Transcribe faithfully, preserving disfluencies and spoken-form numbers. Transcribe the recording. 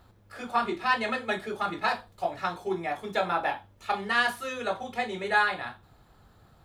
คือความผิดพลาดเนี้ยมันมันคือความผิดพลาดของทางคุณไงคุณจะมาแบบทำหน้าซื่อแล้วพูดแค่นี้ไม่ได้นะ